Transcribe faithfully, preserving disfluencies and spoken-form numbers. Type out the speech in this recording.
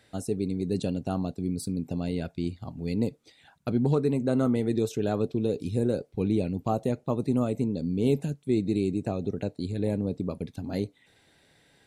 ආසේ විනිවිද ජනතා මත විමසුමින් තමයි අපි හමු වෙන්නේ. අපි බොහෝ දෙනෙක් දන්නවා මේ වෙදී ඕස්ට්‍රේලියාව තුළ ඉහළ පොලි අනුපාතයක් පවතිනවා. ඉතින් මේ තත්ත්වයේ ඉදිරියේදී තවදුරටත් ඉහළ යනු ඇති බවට තමයි